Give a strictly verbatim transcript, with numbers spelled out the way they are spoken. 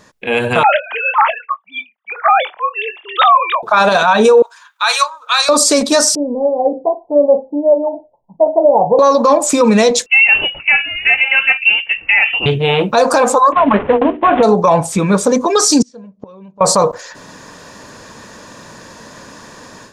Aham. Cara, aí eu, aí eu, aí eu sei que assim, né? Aí passando assim, aí eu, eu falei, ah, vou lá alugar um filme, né? Tipo, Uhum. aí o cara falou, não, mas você não pode alugar um filme. Eu falei, como assim você não, po- eu não posso alugar?